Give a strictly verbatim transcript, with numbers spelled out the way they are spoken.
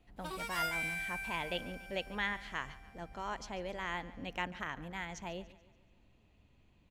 โรงพยาบาลเรานะคะแผลเล็กเล็กมากค่ะแล้วก็ใช้เวลาในการผ่าไม่นานใช้